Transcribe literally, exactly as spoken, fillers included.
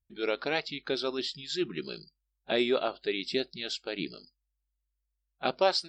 бюрократии казалось незыблемым, а ее авторитет неоспоримым. Опасность